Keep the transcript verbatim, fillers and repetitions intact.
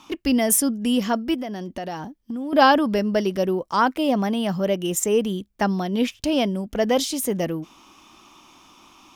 ತೀರ್ಪಿನ ಸುದ್ದಿ ಹಬ್ಬಿದ ನಂತರ ನೂರಾರು ಬೆಂಬಲಿಗರು ಆಕೆಯ ಮನೆಯ ಹೊರಗೆ ಸೇರಿ ತಮ್ಮ ನಿಷ್ಠೆಯನ್ನು ಪ್ರದರ್ಶಿಸಿದರು.